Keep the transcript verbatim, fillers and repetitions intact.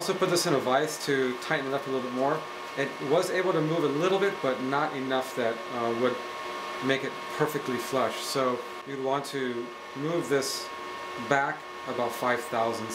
Also put this in a vise to tighten it up a little bit more. It was able to move a little bit, but not enough that uh, would make it perfectly flush. So you'd want to move this back about five thousandths.